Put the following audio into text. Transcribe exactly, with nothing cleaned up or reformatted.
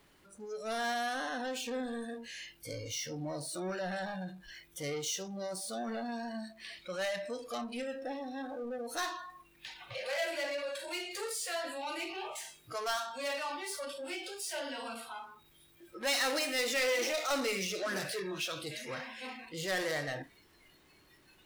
Courage, tes chaumons sont là, tes chaumons sont là, prêts pour quand Dieu parlera. Et voilà, vous l'avez retrouvé toute seule, vous vous rendez compte? Comment? Vous l'avez en plus retrouvé toute seule, le refrain. Ben, ah oui, mais je, je, oh, mais je, on l'a tellement chanté de fois. J'allais à la...